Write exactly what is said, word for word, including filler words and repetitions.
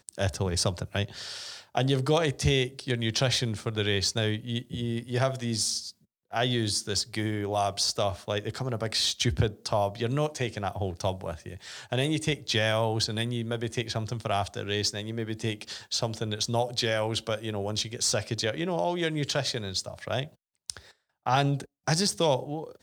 Italy, something, right? And you've got to take your nutrition for the race. Now, you, you, you have these, I use this Goo Lab stuff, like they come in a big stupid tub. You're not taking that whole tub with you. And then you take gels, and then you maybe take something for after the race, and then you maybe take something that's not gels, but, you know, once you get sick of gel, you know, all your nutrition and stuff, right? And I just thought, well,